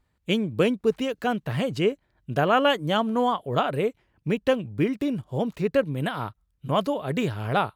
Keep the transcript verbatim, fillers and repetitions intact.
ᱤᱧ ᱵᱟᱹᱧ ᱯᱟᱹᱛᱭᱟᱹᱜ ᱠᱟᱱ ᱛᱟᱦᱮᱸᱜ ᱡᱮ ᱫᱟᱞᱟᱞᱟᱜ ᱧᱟᱢ ᱱᱚᱶᱟ ᱚᱲᱟᱜ ᱨᱮ ᱢᱤᱫᱴᱟᱝ ᱵᱤᱞᱴᱼᱤᱱ ᱦᱳᱢ ᱛᱷᱤᱭᱮᱴᱟᱨ ᱢᱮᱱᱟᱜᱼᱟ ᱾ ᱱᱚᱶᱟ ᱫᱚ ᱟᱹᱰᱤ ᱦᱟᱦᱟᱲᱟ !